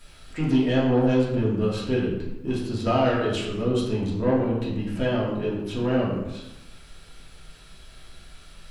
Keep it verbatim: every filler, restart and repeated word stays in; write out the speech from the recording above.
After the animal has been thus fitted, its desire is for those things normally to be found in its surroundings.